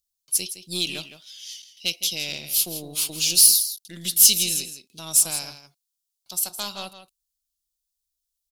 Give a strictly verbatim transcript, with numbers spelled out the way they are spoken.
Tu sais, il est là. Fait que euh, faut, faut juste l'utiliser dans sa, dans sa part